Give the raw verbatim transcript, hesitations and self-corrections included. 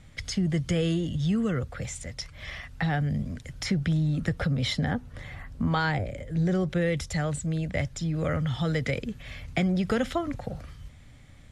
to the day you were requested um, to be the commissioner. My little bird tells me that you were on holiday and you got a phone call.